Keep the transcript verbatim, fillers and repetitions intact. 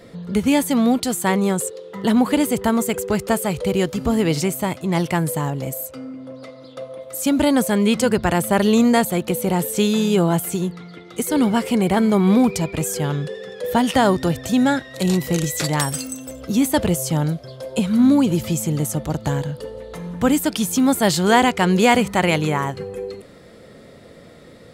Desde hace muchos años, las mujeres estamos expuestas a estereotipos de belleza inalcanzables. Siempre nos han dicho que para ser lindas hay que ser así o así. Eso nos va generando mucha presión, falta de autoestima e infelicidad. Y esa presión es muy difícil de soportar. Por eso quisimos ayudar a cambiar esta realidad.